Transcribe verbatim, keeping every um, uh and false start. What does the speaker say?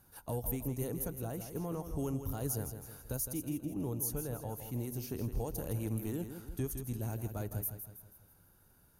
Auch wegen der im Vergleich immer noch hohen Preise. Dass die E U nun Zölle auf chinesische Importe erheben will, dürfte die Lage weiter